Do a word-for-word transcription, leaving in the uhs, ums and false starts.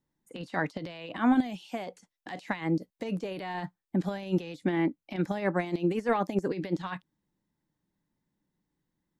H R today, I want to hit a trend: big data, employee engagement, employer branding. These are all things that we've been talking